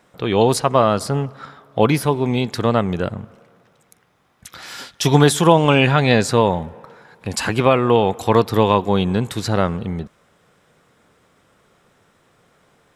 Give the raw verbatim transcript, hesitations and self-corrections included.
또 여호사밧은 어리석음이 드러납니다. 죽음의 수렁을 향해서 자기 발로 걸어 들어가고 있는 두 사람입니다.